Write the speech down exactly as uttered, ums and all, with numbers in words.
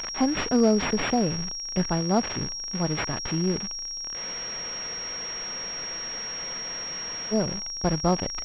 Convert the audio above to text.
Hence arose the saying, "If I love you, what is that to you?" Still, but above it,